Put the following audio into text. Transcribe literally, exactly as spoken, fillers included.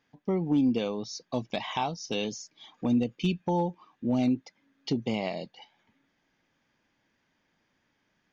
upper windows of the houses when the people went to bed.